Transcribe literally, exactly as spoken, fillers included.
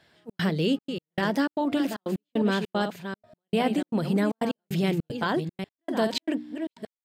उहाँले राधा पौडेल फाउन्डेसन मार्फत मर्यादित महिनावारी अभियान नेपाल र दक्षिण